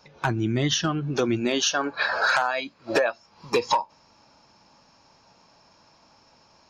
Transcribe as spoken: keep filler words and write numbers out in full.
Animation Domination High Def Default